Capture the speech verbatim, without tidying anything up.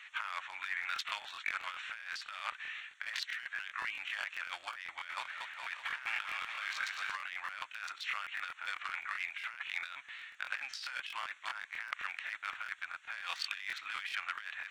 Powerful leaving the stalls has given him a fair start. Best trip in a green jacket away well, with Britain and the closest to the running rail, Desert Strike in the purple and green tracking them, and then Searchlight Black Cat from Cape of Hope in the pale sleeves, Lewis on the red head